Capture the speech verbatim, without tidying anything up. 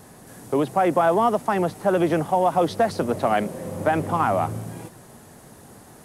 who was played by a rather famous television horror hostess of the time, Vampira.